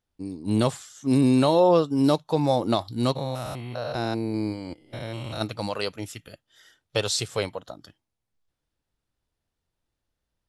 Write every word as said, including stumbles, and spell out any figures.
No, f- no, no como, no, no tan importante como Río Príncipe, pero sí fue importante.